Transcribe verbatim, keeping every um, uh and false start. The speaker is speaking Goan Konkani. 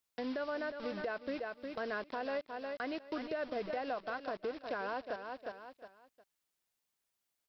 अंदवनात विद्यापीठ, अनाथालय आणि कुड्ड्या भेड्ड्या लोकां खातीर शाळा आसा।